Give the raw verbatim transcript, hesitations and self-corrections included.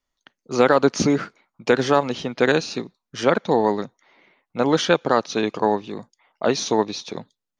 Заради цих «державних інтересів» жертвували не лише працею і кров'ю, а й совістю